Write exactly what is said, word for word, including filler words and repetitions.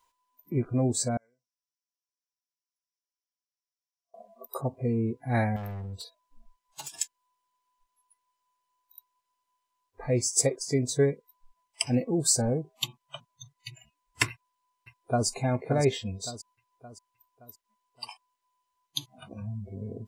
you can also copy and paste text into it, and it also does calculations. Does, does, does, does.